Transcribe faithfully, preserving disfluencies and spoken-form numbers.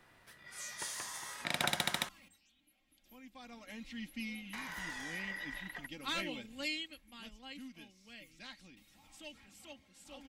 twenty-five dollars entry fee. You'd be lame as you can get away with. I will with. lame my Let's life do this. away. Exactly. Sofa, sofa, sofa.